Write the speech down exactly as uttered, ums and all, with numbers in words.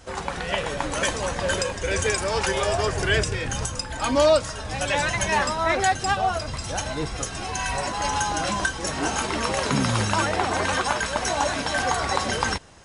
trece, dos y luego dos, trece. ¡Vamos! Venga, chavos. Ya, listo.